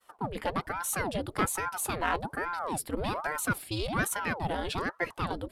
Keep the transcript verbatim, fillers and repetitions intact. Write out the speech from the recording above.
publicada a Comissão de Educação do Senado com o ministro Mendonça Filho e a senadora Ângela Portela do